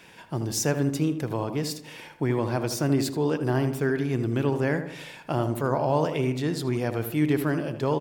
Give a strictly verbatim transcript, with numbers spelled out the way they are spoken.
On the seventeenth of August, we will have a Sunday school at nine thirty in the middle there um, for all ages. We have a few different adult